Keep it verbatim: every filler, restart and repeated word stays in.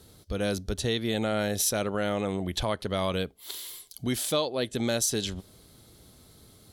But as Batavia and I sat around and we talked about it, we felt like the message